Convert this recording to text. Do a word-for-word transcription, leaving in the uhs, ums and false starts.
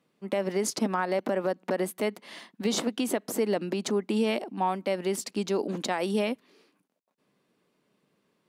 Mount Everest Himalaya पर्वत पर स्थित विश्व की सबसे लंबी चोटी है। माउंट एवरेस्ट की जो ऊंचाई है